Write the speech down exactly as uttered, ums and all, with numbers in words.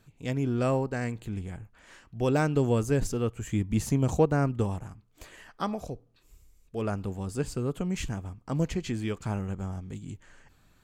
یعنی loud and clear، بلند و واضح صدا توش بیسیم خودم دارم. اما خب بلند و واضح صدا تو میشنوم، اما چه چیزی رو قراره به من بگی؟